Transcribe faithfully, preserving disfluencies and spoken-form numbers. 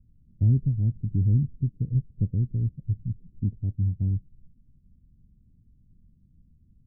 Weiter ragte die Helmspitze oft verräterisch aus dem Schützengraben heraus.